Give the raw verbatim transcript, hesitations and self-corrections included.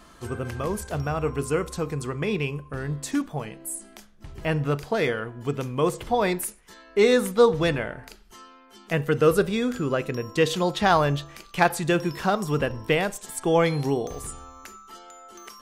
with the most amount of reserve tokens remaining earn two points. And the player with the most points is the winner. And for those of you who like an additional challenge, Katsudoku comes with advanced scoring rules.